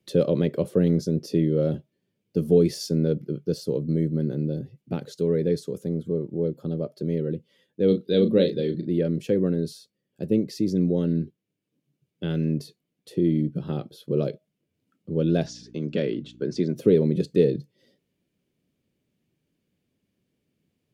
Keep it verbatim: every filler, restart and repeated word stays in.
to make offerings and to uh, the voice and the, the the sort of movement and the backstory, those sort of things were, were kind of up to me, really. They were they were great though. The um, showrunners, I think season one and two perhaps were like were less engaged, but in season three, when we just did,